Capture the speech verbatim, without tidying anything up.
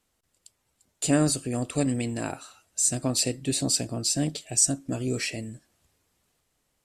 quinze rue Antoine Ménard, cinquante-sept, deux cent cinquante-cinq à Sainte-Marie-aux-Chênes